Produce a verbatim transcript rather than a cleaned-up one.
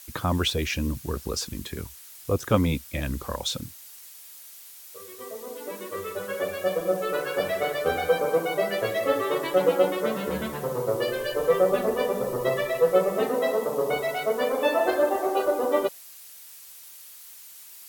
a conversation worth listening to. Let's go meet Ann Carlson.